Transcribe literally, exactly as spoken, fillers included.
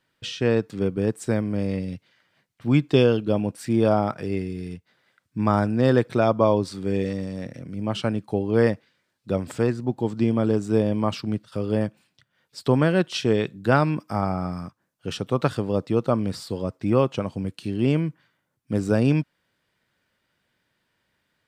ובעצם טוויטר גם הוציאה מענה לקלאבהאוס, וממה שאני קורא, גם פייסבוק עובדים על איזה משהו מתחרה. זאת אומרת שגם הרשתות החברתיות המסורתיות שאנחנו מכירים, מזהים